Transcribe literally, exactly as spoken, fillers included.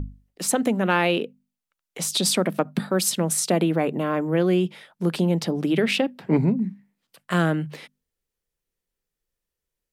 something that I, it's just sort of a personal study right now. I'm really looking into leadership. Mm-hmm. Um,